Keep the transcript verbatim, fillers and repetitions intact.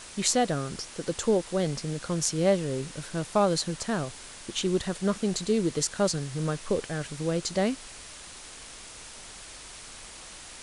You said, aunt, that the talk went in the conciergerie of her father's hotel, that she would have nothing to do with this cousin whom I put out of the way today?